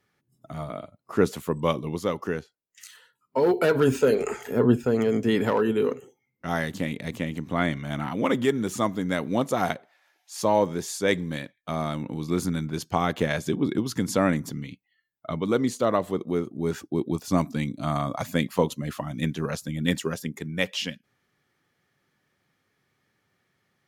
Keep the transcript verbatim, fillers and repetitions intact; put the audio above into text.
uh, Christopher Butler. What's up, Chris? Oh, everything, everything indeed. How are you doing? I can't, I can't complain, man. I want to get into something that once I saw this segment, um, was listening to this podcast, it was, it was concerning to me. Uh, but let me start off with, with, with, with, with something uh, I think folks may find interesting, an interesting connection.